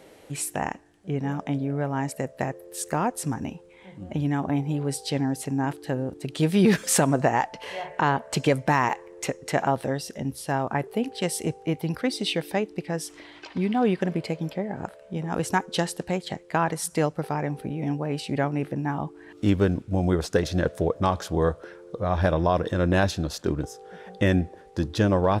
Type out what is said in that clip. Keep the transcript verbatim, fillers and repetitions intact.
that, you know, and you realize that that's God's money, mm-hmm. you know, and he was generous enough to, to give you some of that, uh, to give back to, to others. And so I think just it, it increases your faith because you know you're going to be taken care of. You know, it's not just a paycheck. God is still providing for you in ways you don't even know. Even when we were stationed at Fort Knox, where I had a lot of international students, and the generosity